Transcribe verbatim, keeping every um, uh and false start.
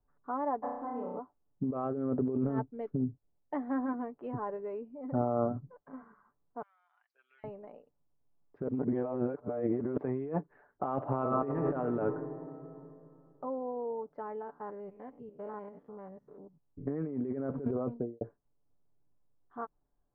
हाँ, राजस्थान ही होगा। बाद में मत बोलना। मैप में हम्म, कि हार गई। हाँ। हाँ, नहीं नहीं। सर मत गया, भाई ये बिल्कुल सही है। आप हारते हैं चार लाख। ओ, चार लाख आ रहे हैं ना, ठीक है, आए हैं तो मैंने तो। नहीं नहीं, लेकिन आपका जवाब सही है। हाँ।